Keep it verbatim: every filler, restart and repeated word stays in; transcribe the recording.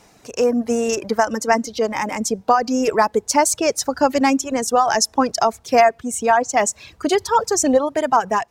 in the development of antigen and antibody rapid test kits for COVID nineteen, as well as point-of-care P C R tests. Could you talk to us a little bit about that